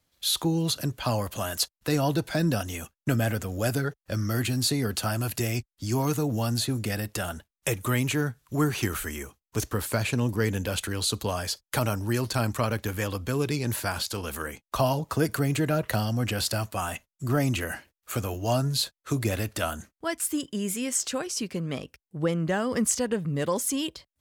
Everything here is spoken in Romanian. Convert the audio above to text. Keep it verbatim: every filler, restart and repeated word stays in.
Schools and power plants, they all depend on you. No matter the weather, emergency, or time of day, you're the ones who get it done. At Grainger, we're here for you with professional-grade industrial supplies. Count on real-time product availability and fast delivery. Call, click Grainger dot com, or just stop by. Grainger, for the ones who get it done. What's the easiest choice you can make? Window instead of middle seat?